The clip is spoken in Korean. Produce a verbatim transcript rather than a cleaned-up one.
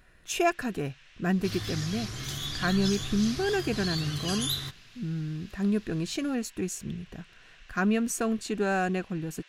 취약하게 만들기 때문에 감염이 빈번하게 일어나는 건 음, 당뇨병의 신호일 수도 있습니다. 감염성 질환에 걸려서